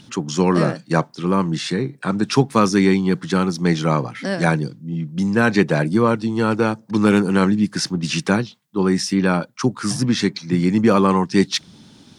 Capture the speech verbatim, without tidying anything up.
Çok zorla evet. yaptırılan bir şey. Hem de çok fazla yayın yapacağınız mecra var. Evet. Yani binlerce dergi var dünyada. Bunların önemli bir kısmı dijital. Dolayısıyla çok hızlı bir şekilde yeni bir alan ortaya çıkıyor.